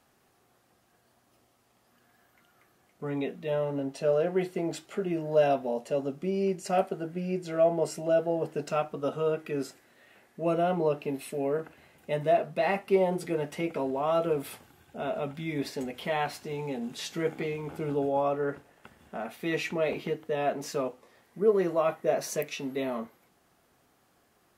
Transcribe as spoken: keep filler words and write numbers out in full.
Bring it down until everything's pretty level, till the beads, top of the beads are almost level with the top of the hook is what I'm looking for. And that back end's going to take a lot of uh, abuse in the casting and stripping through the water. Uh, fish might hit that, and so really lock that section down.